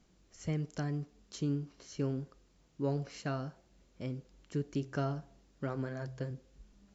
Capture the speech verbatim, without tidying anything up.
SAM Tan Chin Siong Wang Sha and Juthika Ramanathan